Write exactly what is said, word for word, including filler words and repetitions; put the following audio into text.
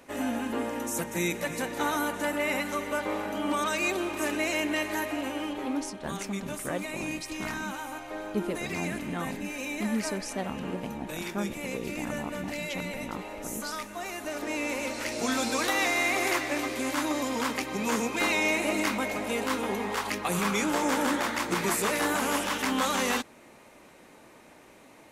He must have done something dreadful in his time, if it was only known, and he's so set on living like a hermit way down out in that jumping off place.